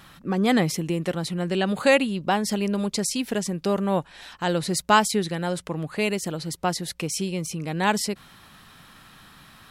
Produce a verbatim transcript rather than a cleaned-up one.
Mañana es el Día Internacional de la Mujer y van saliendo muchas cifras en torno a los espacios ganados por mujeres, a los espacios que siguen sin ganarse.